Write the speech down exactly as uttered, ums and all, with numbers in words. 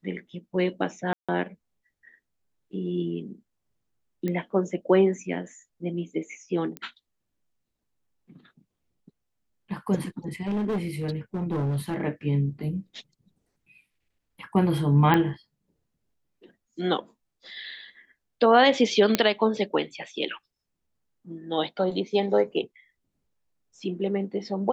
del que puede pasar y, y las consecuencias de mis decisiones. Las consecuencias de las decisiones cuando uno se arrepiente es cuando son malas. No. Toda decisión trae consecuencias, cielo. No estoy diciendo de que simplemente son